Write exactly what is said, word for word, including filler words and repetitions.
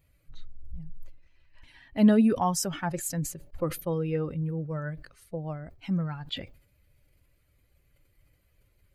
Yeah. I know you also have extensive portfolio in your work for hemorrhagic